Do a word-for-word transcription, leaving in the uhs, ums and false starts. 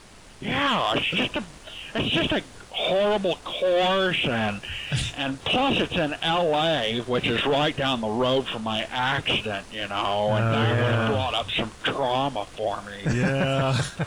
Yeah, it's just a, it's just a horrible course, and and plus it's in L A, which is right down the road from my accident, you know, and uh, that yeah. would have brought up some trauma for me. Yeah.